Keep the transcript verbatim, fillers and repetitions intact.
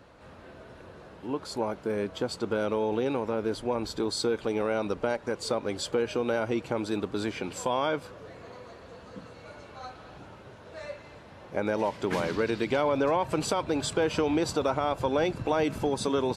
Looks like they're just about all in, although there's one still circling around the back. That's something special. Now he comes into position five. And they're locked away, ready to go, and they're off, and something special missed at a half a length. Blade Force a little